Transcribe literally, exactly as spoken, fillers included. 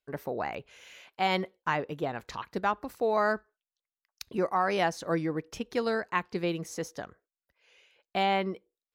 wonderful way. And I, again, I've talked about before, your R A S or your reticular activating system. And